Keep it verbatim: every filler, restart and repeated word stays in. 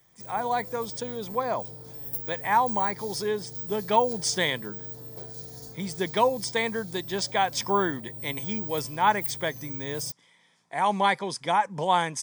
I like those two as well. But Al Michaels is the gold standard. He's the gold standard that just got screwed, and he was not expecting this. Al Michaels got blindsided.